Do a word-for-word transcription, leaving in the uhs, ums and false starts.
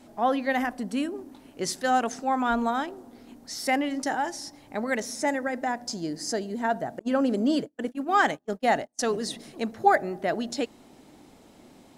All you're going to have to do is fill out a form online, send it into us, and we're going to send it right back to you so you have that. But you don't even need it. But if you want it, you'll get it. So it was important that we take